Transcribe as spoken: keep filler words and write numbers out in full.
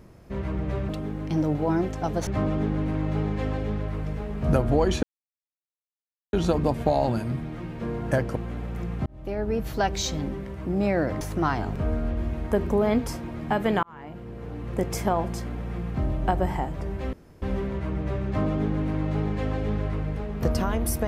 In the warmth of a... The voices of the fallen echo. Their reflection mirrored smile. The glint of an eye, the tilt of a head. The time spent